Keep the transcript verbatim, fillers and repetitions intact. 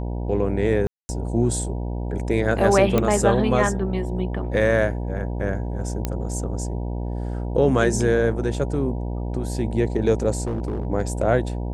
polonês, russo, ele tem a, é essa o R entonação, mais arranhado mas mesmo, então. É, é, é, essa entonação assim. Ou, oh, mas é, vou deixar tu, tu seguir aquele outro assunto mais tarde.